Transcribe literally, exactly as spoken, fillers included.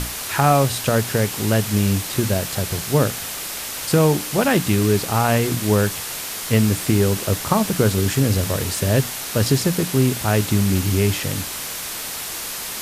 how Star Trek led me to that type of work. So what I do is I work in the field of conflict resolution, as I've already said, but specifically I do mediation.